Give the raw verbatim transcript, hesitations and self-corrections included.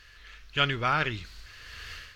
januari